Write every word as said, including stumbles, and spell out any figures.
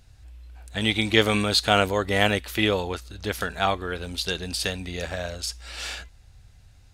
And you can give them this kind of organic feel with the different algorithms that Incendia has.